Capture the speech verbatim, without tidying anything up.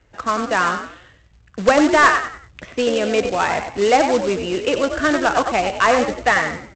calm down. When that senior midwife leveled with you, it was kind of like, okay, I understand.